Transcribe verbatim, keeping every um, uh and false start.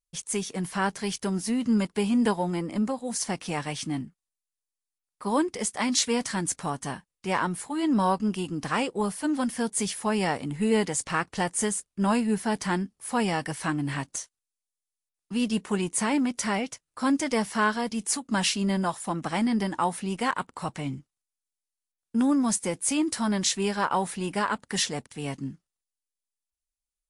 sich in Fahrtrichtung Süden mit Behinderungen im Berufsverkehr rechnen. Grund ist ein Schwertransporter, der am frühen Morgen gegen drei Uhr fünfundvierzig Feuer in Höhe des Parkplatzes Neuhöfer-Tann Feuer gefangen hat. Wie die Polizei mitteilt, konnte der Fahrer die Zugmaschine noch vom brennenden Auflieger abkoppeln. Nun muss der zehn Tonnen schwere Auflieger abgeschleppt werden.